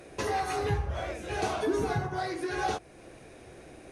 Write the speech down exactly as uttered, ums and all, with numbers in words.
We better raise it up.